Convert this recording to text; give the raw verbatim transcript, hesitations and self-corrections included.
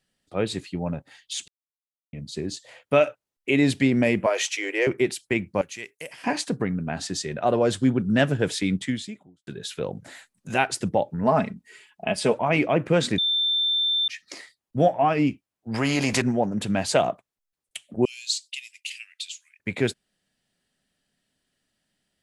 suppose, if you want to experiences, but it is being made by a studio. It's big budget. It has to bring the masses in. Otherwise, we would never have seen two sequels to this film. That's the bottom line. And so I, I personally, what I really didn't want them to mess up was getting the characters right, because